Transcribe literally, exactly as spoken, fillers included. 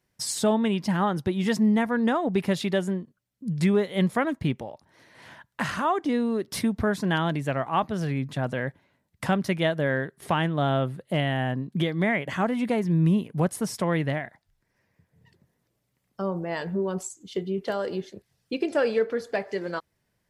so many talents, but you just never know because she doesn't do it in front of people. How do two personalities that are opposite of each other come together, find love, and get married? How did you guys meet? What's the story there? Oh man, who wants? Should you tell it? You should. You can tell your perspective, and I'll